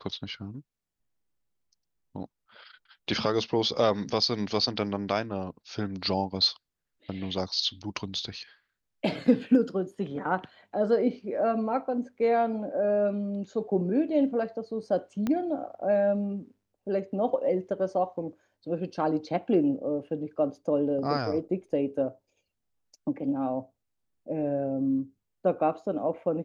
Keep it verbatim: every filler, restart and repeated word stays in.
kurz nicht hören. Oh. Die Frage ist bloß, ähm, was sind, was sind denn dann deine Filmgenres, wenn du sagst, so blutrünstig? Blutrünstig, ja. Also ich äh, mag ganz gern ähm, so Komödien, vielleicht auch so Satiren, ähm, vielleicht noch ältere Sachen. Zum Beispiel Charlie Chaplin äh, finde ich ganz toll, The, ah, The Great ja. Dictator. Und genau. Ähm, da gab es dann auch vor